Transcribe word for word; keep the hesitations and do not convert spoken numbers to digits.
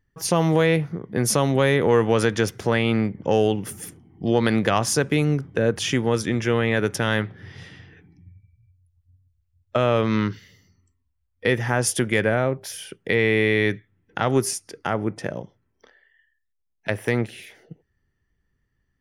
some way, in some way, or was it just plain old f- woman gossiping that she was enjoying at the time? Um, it has to get out. It, I would, st- I would tell. I think